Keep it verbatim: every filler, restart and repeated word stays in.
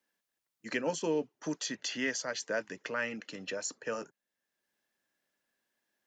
You can also put it here such that the client can just pair